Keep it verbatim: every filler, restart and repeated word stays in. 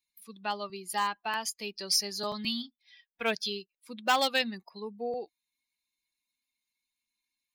futbalový zápas tejto sezóny proti futbalovému klubu